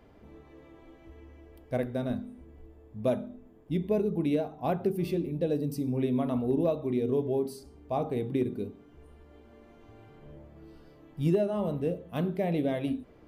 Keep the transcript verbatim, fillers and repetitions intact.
Correct தானே? But இப்போ இருக்கக்கூடிய ஆர்டிஃபிஷியல் இன்டெலிஜென்சி மூலிமா நம்ம உருவாக்கக்கூடிய ரோபோட்ஸ் பார்க்க எப்படி இருக்குது? இதை தான் வந்து அன்கேனி வேலி